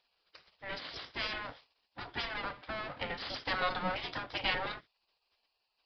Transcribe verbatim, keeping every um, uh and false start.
Le système OpenWRTL et le système Android ont également